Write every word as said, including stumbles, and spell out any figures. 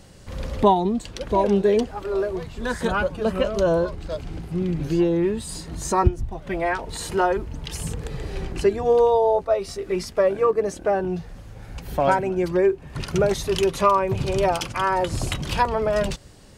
Bond, bonding. Look at the, look at the views. Sun's popping out, slopes. So you're basically spend. You're going to spend planning your route most of your time here as cameraman.